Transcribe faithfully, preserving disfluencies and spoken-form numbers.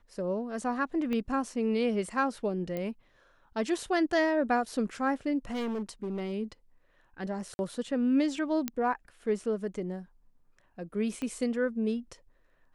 So, as I happened to be passing near his house one day, I just went there about some trifling payment to be made, and I saw such a miserable black frizzle of a dinner, a greasy cinder of meat,